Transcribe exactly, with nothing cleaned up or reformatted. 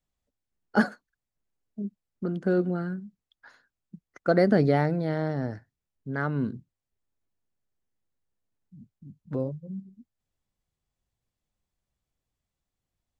Bình thường mà. Có đến thời gian nha. Năm, bốn,